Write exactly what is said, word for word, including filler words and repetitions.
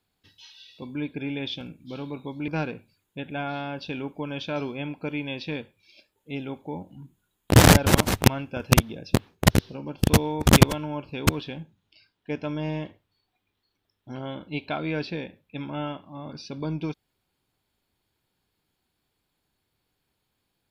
Public relation બરોબર, public ધારે એટલા છે લોકોને સારું એમ કરીને છે એ લોકો પીઆરમાં માનતા થઈ ગયા છે બરોબર. તો કહેવાનો અર્થ એવો છે કે તમે એ કાવ્ય છે એમાં સંબંધો